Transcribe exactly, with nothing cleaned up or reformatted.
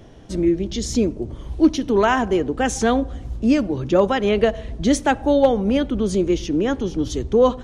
dois mil e vinte e cinco. O titular da Educação, Igor de Alvarenga, destacou o aumento dos investimentos no setor